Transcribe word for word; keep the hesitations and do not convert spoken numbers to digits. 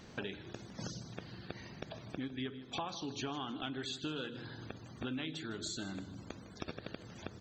The Apostle John understood the nature of sin.